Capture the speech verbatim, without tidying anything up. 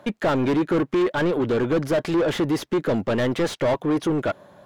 कामगिरी करपी आनी उदरगत जातली अशें दिसपी कंपन्यांचे स्टॉक वेंचून काड।